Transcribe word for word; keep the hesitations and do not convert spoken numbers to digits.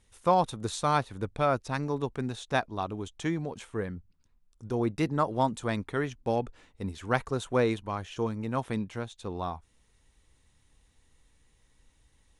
Thought of the sight of the pair tangled up in the step-ladder was too much for him, though he did not want to encourage Bob in his reckless ways by showing enough interest to laugh.